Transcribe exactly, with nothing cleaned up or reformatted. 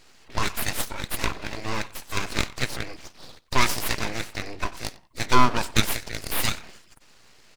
like this, for example, you might have different prices that are lifting, but the, the goal was basically the same.